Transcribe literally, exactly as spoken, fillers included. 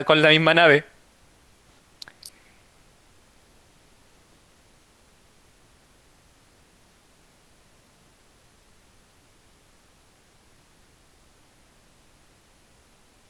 con la misma nave.